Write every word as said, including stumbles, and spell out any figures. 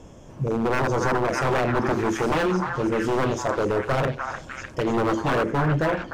donde vamos a hacer una sala multifuncional, donde allí vamos a colocar tecnología de punta